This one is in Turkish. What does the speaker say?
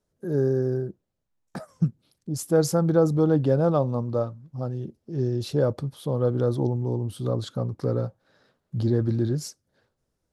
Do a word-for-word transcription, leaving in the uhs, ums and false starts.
Ee, istersen biraz böyle genel anlamda hani e, şey yapıp sonra biraz olumlu olumsuz alışkanlıklara girebiliriz.